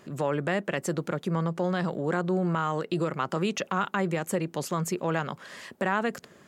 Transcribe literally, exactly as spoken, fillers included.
voľbe predsedu protimonopolného úradu mal Igor Matovič a aj viacerí poslanci Oľano. Práve